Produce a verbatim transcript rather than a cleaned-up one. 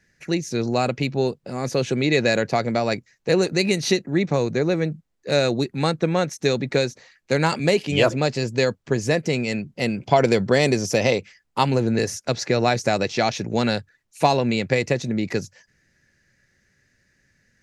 athletes. There's a lot of people on social media that are talking about like they li- they getting shit repoed. They're living uh month to month still because they're not making yep. as much as they're presenting, and and part of their brand is to say, hey, I'm living this upscale lifestyle that y'all should want to follow me and pay attention to me because